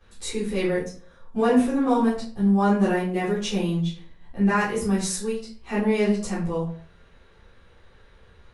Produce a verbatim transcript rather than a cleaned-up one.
Two favorites, one for the moment and one that I never change, and that is my sweet Henrietta Temple.